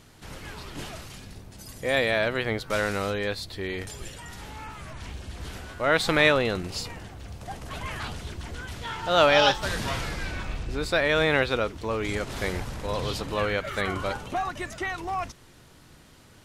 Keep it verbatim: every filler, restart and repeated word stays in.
Yeah, yeah, everything's better in O D S T. Where are some aliens? Hello, alien. Is this an alien or is it a blowy up thing? Well, it was a blowy up thing, but. Pelicans can't launch.